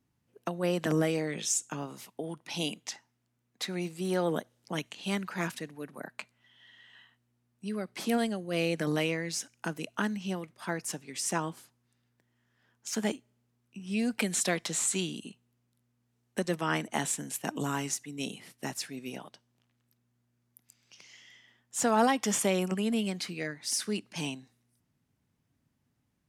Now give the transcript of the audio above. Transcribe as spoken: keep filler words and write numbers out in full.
away the layers of old paint to reveal like, like handcrafted woodwork. You are peeling away the layers of the unhealed parts of yourself so that you can start to see the divine essence that lies beneath, that's revealed. So I like to say, leaning into your sweet pain,